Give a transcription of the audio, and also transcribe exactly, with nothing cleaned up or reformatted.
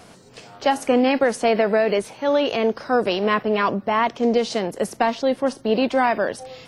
Jessica, neighbors say the road is hilly and curvy, mapping out bad conditions, especially for speedy drivers.